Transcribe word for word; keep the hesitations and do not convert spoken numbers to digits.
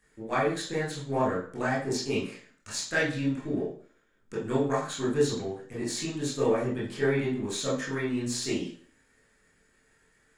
A wide expanse of water, black as ink, a Stygian pool, but no rocks were visible, and it seemed as though I had been carried into a subterranean sea.